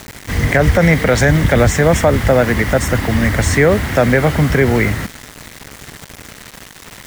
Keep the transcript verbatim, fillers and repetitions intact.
Cal tenir present que la seva falta d'habilitats de comunicació també va contribuir.